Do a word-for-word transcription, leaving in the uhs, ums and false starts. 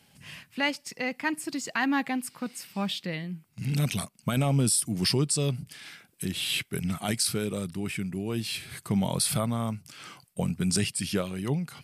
Vielleicht äh, kannst du dich einmal ganz kurz vorstellen. Na klar, mein Name ist Uwe Schulze. Ich bin Eichsfelder durch und durch, komme aus Ferner und bin sechzig Jahre jung.